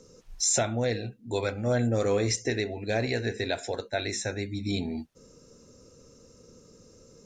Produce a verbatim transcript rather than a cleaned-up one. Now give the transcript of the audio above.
Samuel gobernó el noroeste de Bulgaria desde la fortaleza de Vidin.